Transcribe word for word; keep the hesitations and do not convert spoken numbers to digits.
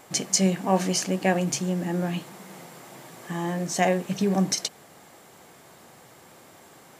it to obviously go into your memory. And so if you wanted to